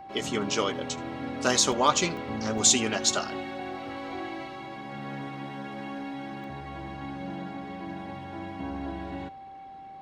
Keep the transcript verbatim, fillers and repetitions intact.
if you enjoyed it. Thanks for watching, and we'll see you next time.